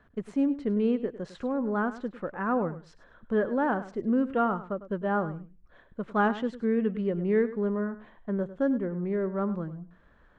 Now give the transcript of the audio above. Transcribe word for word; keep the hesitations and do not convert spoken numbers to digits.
It seemed to me that the storm lasted for hours, but at last it moved off up the valley. The flashes grew to be a mere glimmer, and the thunder mere rumbling.